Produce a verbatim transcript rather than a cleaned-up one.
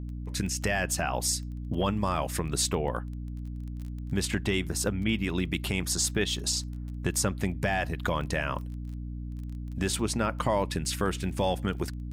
Hamilton's dad's house, one mile from the store. Mister Davis immediately became suspicious that something bad had gone down. This was not Carlton's first involvement with